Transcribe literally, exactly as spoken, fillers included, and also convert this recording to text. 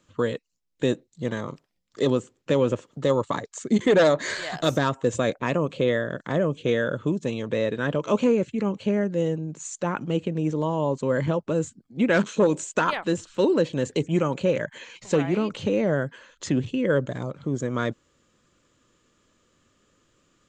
separate that, you know, it was there was a there were fights, you know, yes. about this. Like, I don't care. I don't care who's in your bed. And I don't. OK, if you don't care, then stop making these laws or help us, you know, stop yeah. this foolishness if you don't care. So right. you don't care to hear about who's in my